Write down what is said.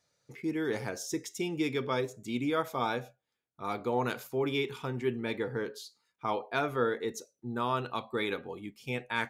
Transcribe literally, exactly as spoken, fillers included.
computer. It has sixteen gigabytes D D R five, uh, going at forty-eight hundred megahertz. However, it's non-upgradable. You can't